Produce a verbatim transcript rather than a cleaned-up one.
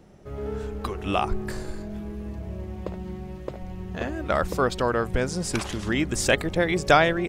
Good luck. And our first order of business is to read the Secretary's diary